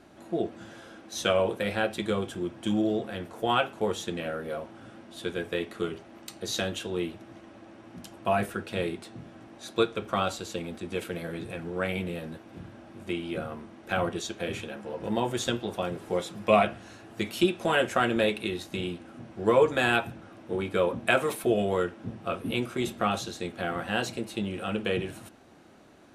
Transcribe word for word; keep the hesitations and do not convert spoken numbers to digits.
Cool. So they had to go to a dual and quad core scenario so that they could essentially bifurcate, split the processing into different areas, and rein in the um, power dissipation envelope. I'm oversimplifying, of course, but the key point I'm trying to make is the roadmap where we go ever forward of increased processing power has continued unabated.